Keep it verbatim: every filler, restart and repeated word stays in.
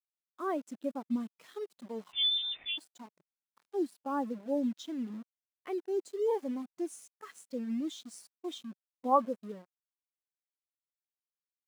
I to give up my comfortable housetop close by the warm chimney and go to live in that disgusting, mushy, squishy bog of yours.